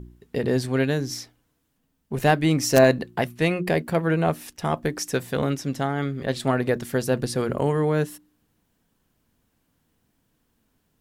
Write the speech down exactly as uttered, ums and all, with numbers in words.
it is what it is. With that being said, I think I covered enough topics to fill in some time. I just wanted to get the first episode over with.